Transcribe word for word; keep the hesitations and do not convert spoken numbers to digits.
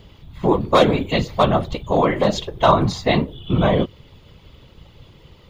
Woodbury is one of the oldest towns in Maryland.